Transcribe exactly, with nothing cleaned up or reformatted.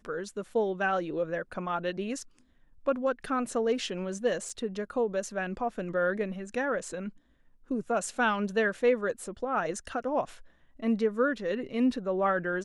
the full value of their commodities, but what consolation was this to Jacobus van Poffenburgh and his garrison, who thus found their favourite supplies cut off and diverted into the larders